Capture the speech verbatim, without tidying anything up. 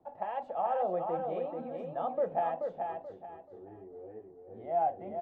Patch auto with the game use number patch. Yeah, I think